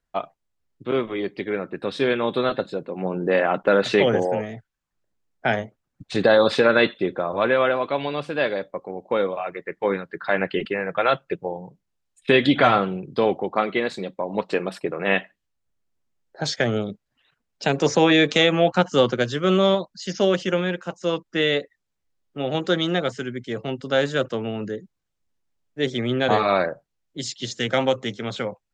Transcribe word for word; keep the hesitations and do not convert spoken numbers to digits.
あ、ブーブー言ってくるのって年上の大人たちだと思うんで、新しいそうですこう、ね。はい。時代を知らないっていうか、我々若者世代がやっぱこう声を上げてこういうのって変えなきゃいけないのかなってこう、正義はい。感どうこう関係なしにやっぱ思っちゃいますけどね。確かに、ちゃんとそういう啓蒙活動とか自分の思想を広める活動って、もう本当にみんながするべき、本当大事だと思うんで、ぜひみんなではい。意識して頑張っていきましょう。